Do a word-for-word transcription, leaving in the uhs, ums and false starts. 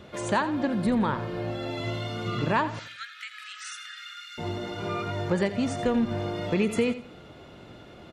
Александр Дюма. Граф Монте-Кристо. По запискам полицейского